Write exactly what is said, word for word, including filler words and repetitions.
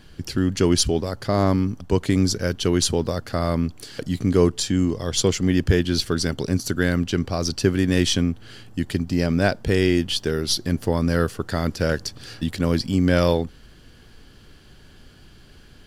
through joey swoll dot com, bookings at joey swoll dot com. You can go to our social media pages, for example, Instagram, Gym Positivity Nation. You can D M that page. There's info on there for contact. You can always email